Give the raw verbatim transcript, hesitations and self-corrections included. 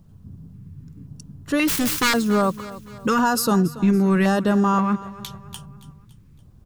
Three Sisters Rock ɗo ha Song Imori Adamawa.